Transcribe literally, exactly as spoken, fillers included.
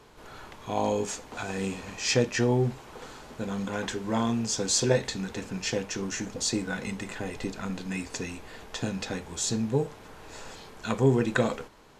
of a schedule that I'm going to run. So selecting the different schedules, you can see that indicated underneath the turntable symbol. I've already got